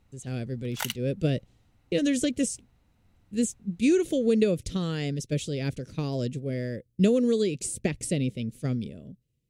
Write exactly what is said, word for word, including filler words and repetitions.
this is how everybody should do it. But, you know, there's like this this beautiful window of time, especially after college, where no one really expects anything from you.